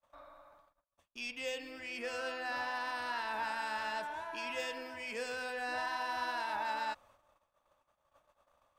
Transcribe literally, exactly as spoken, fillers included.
He didn't realize, he didn't realize.